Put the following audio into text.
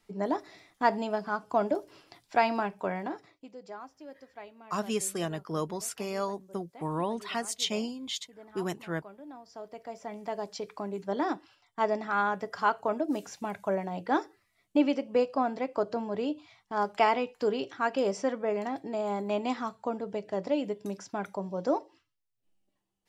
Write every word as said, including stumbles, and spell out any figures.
Obviously, on a global scale, the world has changed. We went through a ಅದನ್ನು ಅದಕ್ಕೆ ಹಾಕ್ಕೊಂಡು mix ಮಾಡ್ಕೊಳ್ಳೋಣ. ಈಗ ನೀವು ಇದಕ್ಕೆ ಬೇಕು ಅಂದರೆ ಕೊತ್ತಂಬರಿ, ಕ್ಯಾರೆಟ್ ತುರಿ ಹಾಗೆ ಹೆಸರು ಬೇಳೆನ ನೆನೆ ಹಾಕ್ಕೊಂಡು ಬೇಕಾದರೆ ಇದಕ್ಕೆ ಮಿಕ್ಸ್ ಮಾಡ್ಕೊಬೋದು.